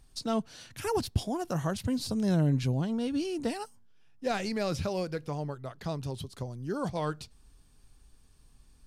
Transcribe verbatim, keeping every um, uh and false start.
know kind of what's pulling at their heartstrings, something they're enjoying, maybe, Dana? Yeah, email is hello at deck the hallmark dot com. Tell us what's calling your heart.